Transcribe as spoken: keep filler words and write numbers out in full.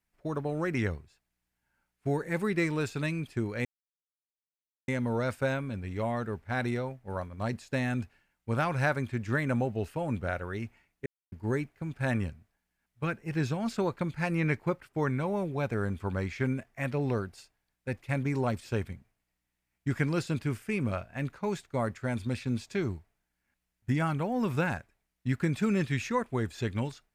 portable radios. For everyday listening to A M or F M in the yard or patio or on the nightstand without having to drain a mobile phone battery, it's a great companion. But it is also a companion equipped for NOAA weather information and alerts that can be life-saving. You can listen to FEMA and Coast Guard transmissions too. Beyond all of that, you can tune into shortwave signals